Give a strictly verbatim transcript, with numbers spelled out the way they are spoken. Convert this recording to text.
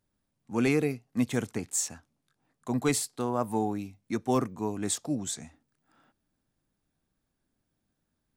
Volere né certezza. Con questo a voi io porgo le scuse.